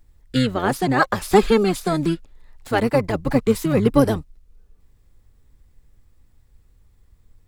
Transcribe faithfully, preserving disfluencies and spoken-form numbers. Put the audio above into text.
ఈ వాసన అసహ్యమేస్తోంది. త్వరగా డబ్బు కట్టేసి వెళ్ళిపోదాం.